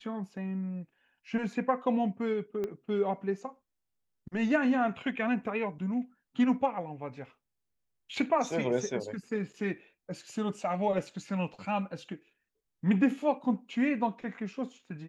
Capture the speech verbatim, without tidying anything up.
c'est une... Je ne sais pas comment on peut, peut, peut appeler ça, mais il y a, il y a un truc à l'intérieur de nous qui nous parle, on va dire. Je sais pas, C'est c'est, vrai, c'est- c'est est-ce vrai. que c'est, c'est, est-ce que c'est notre cerveau, est-ce que c'est notre âme, est-ce que... Mais des fois, quand tu es dans quelque chose, tu te dis,